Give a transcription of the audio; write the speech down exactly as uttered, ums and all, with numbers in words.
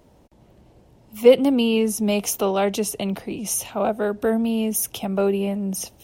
Vietnamese makes the largest increase; however, Burmese, Cambodians,